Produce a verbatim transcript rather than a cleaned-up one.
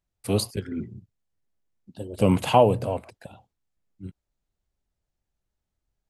في وسط ال... بتبقى متحوط اه بتتكلم.